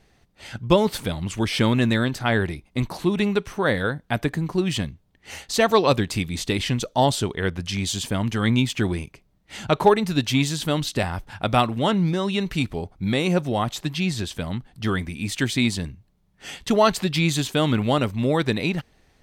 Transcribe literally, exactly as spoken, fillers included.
Both films were shown in their entirety, including the prayer at the conclusion. Several other T V stations also aired the Jesus film during Easter week. According to the Jesus film staff, about one million people may have watched the Jesus film during the Easter season. To watch the Jesus film in one of more than eight